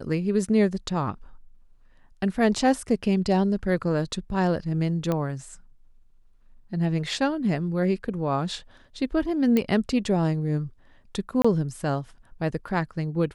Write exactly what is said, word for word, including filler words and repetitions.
He was near the top, and Francesca came down the pergola to pilot him indoors. And having shown him where he could wash, she put him in the empty drawing-room to cool himself by the crackling wood